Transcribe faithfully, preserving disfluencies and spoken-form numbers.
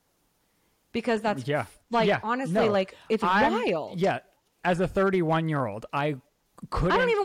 Because that's yeah. like, yeah. honestly, no, like, it's I'm, wild. Yeah. As a thirty-one year old, I couldn't. I don't even